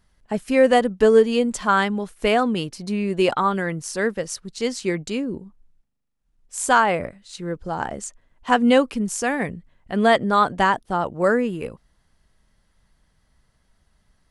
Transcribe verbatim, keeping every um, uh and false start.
I fear that ability and time will fail me to do you the honor and service which is your due." "Sire," she replies, "have no concern, and let not that thought worry you.